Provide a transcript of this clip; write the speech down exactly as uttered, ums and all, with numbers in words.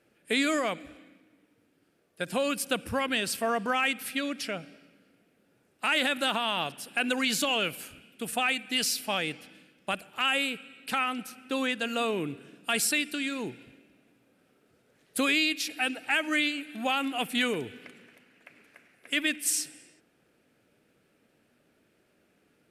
A Europe that holds the promise for a bright future. I have the heart and the resolve to fight this fight, but I can't do it alone. I say to you, to each and every one of you, if it's